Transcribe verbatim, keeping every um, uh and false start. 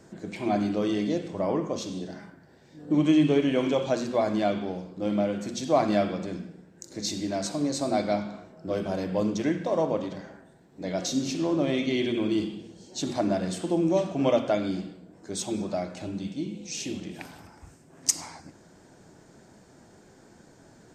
그 평안이 너희에게 돌아올 것이니라. 누구든지 너희를 영접하지도 아니하고 너희 말을 듣지도 아니하거든 그 집이나 성에서 나가 너희 발에 먼지를 떨어버리라. 내가 진실로 너희에게 이르노니 심판날에 소돔과 고모라 땅이 그 성보다 견디기 쉬우리라.